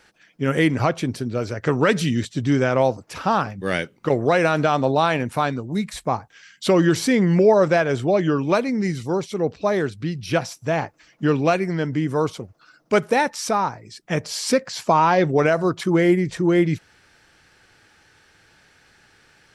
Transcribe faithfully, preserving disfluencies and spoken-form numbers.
You know, Aiden Hutchinson does that because Reggie used to do that all the time. Right. Go right on down the line and find the weak spot. So you're seeing more of that as well. You're letting these versatile players be just that. You're letting them be versatile. But that size at six five, whatever, two eighty, two eighty,